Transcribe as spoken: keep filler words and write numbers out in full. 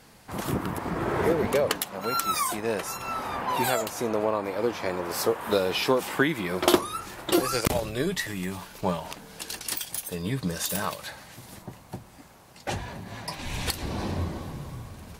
Here we go. Now wait till you see this. If you haven't seen the one on the other channel, the, so the short preview, this is all new to you, well, then you've missed out.